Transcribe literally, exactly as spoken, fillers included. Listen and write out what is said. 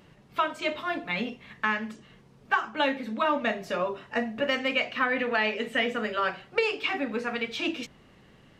fancy a pint, mate? And that bloke is well mental, and but then they get carried away and say something like, me and Kevin was having a cheeky